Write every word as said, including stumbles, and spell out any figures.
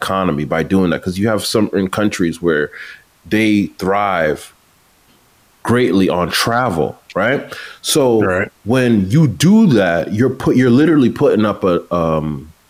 economy by doing that, because you have some in countries where they thrive greatly on travel, right? So right. when you do that, you're put you're literally putting up a um